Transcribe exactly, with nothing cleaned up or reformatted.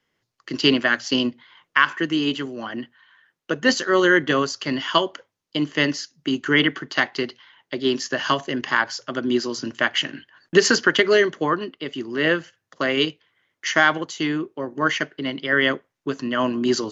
containing vaccine after the age of one, but this earlier dose can help infants be greater protected against the health impacts of a measles infection. This is particularly important if you live, play, travel to, or worship in an area with known measles